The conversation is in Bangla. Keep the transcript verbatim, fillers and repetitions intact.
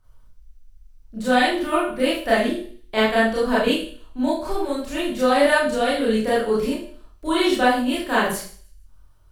জয়েন্দ্রর গ্রেফতারি একান্তভাবেই মুখ্যমন্ত্রী জয়রাম জয়ললিতার অধীন পুলিশ বাহিনীর কাজ।